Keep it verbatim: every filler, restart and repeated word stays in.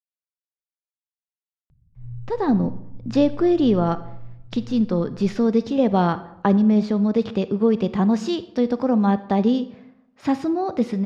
ただあの jQuery はきちんと実装できればアニメーションもできて動いて楽しいというところもあったり、 サス もですね